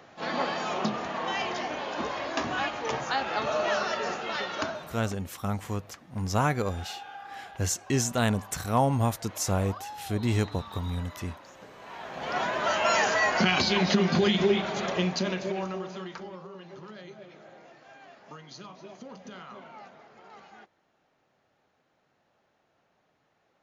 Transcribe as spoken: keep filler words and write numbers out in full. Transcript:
Ich reise in Frankfurt und sage euch, es ist eine traumhafte Zeit für die Hip-Hop-Community. Passing complete, intended for number thirty-four, Herman Gray, brings up fourth down.